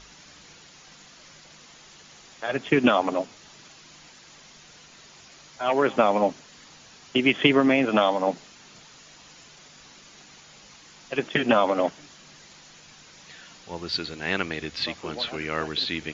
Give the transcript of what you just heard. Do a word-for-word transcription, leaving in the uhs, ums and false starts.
Attitude nominal. Power is nominal. P V C remains nominal. Attitude nominal. Well, this is an animated sequence. We are receiving